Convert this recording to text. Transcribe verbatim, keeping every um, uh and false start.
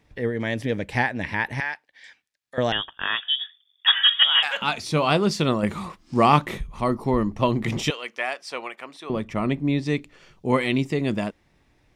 it reminds me of a Cat in the Hat hat. Or like... I, so I listen to like rock, hardcore, and punk and shit like that. So when it comes to electronic music or anything of that,